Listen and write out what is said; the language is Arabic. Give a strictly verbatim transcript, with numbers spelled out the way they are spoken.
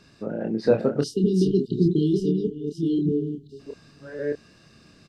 نسافر. بس طبعا لازم تكون كويسة بقى.